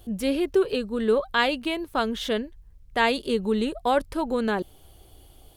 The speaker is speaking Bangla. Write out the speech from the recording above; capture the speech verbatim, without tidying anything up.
যেহেতু এগুলো আইগেনফাংশন, তাই এগুলি অর্থোগোনাল।